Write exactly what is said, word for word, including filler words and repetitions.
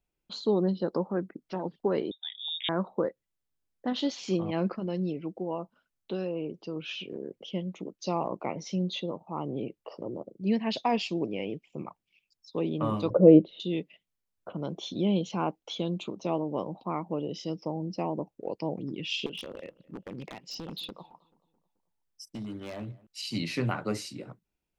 塑那些都会比较贵，才会。但是喜啊，年可能你如果对就是天主教感兴趣的话，你可能因为它是二十五年一次嘛，所以你就嗯可以去可能体验一下天主教的文化或者一些宗教的活动仪式之类的，如果你感兴趣的话。喜年喜是哪个喜啊？